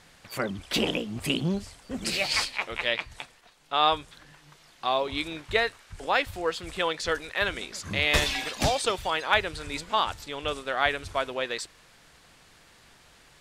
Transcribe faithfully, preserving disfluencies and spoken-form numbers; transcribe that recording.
From killing things. Okay. Um, oh, you can get life force from killing certain enemies, and you can also find items in these pots. You'll know that they're items by the way they